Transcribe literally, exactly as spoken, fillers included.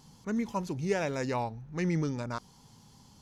มันมีความสุขเหี้ยอะไรระยองไม่มีมึงอะนะ